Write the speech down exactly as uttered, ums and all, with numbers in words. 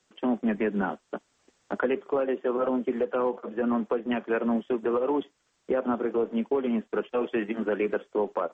Чому б не об'єднатися? А калі склаліся варункі для того, каб Зянон Пазняк вярнуўся ў Беларусь, я б, напрыклад, ніколі не спрачаўся з ім за лідарства ў партыі.